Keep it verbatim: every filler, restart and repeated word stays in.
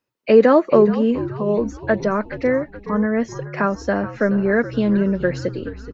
Adolf Ogi holds a Doctor Honoris Causa from European University.